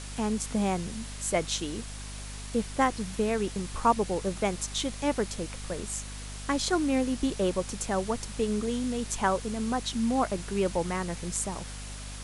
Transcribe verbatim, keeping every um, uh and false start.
"And then," said she, "if that very improbable event should ever take place, I shall merely be able to tell what Bingley may tell in a much more agreeable manner himself.